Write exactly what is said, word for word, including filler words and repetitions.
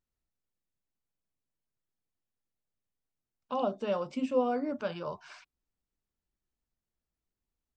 哦，对，我听说日本有